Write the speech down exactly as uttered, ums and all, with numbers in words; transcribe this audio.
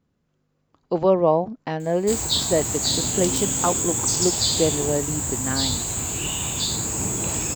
Overall, analysts said the inflation outlook looks generally benign.